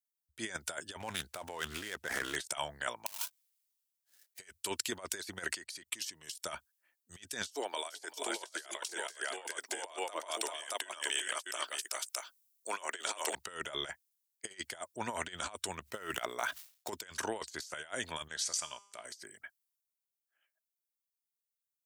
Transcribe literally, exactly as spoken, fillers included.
pientä ja monin tavoin liepehellistä ongelmaa. He tutkivat esimerkiksi kysymystä, miten suomalaiset tulosjärjestelmät luovat tapahtumien dynamiikasta. Unohdin hatun pöydälle, eikä unohdin hatun pöydällä, kuten Ruotsissa ja Englannissa sanottaisiin.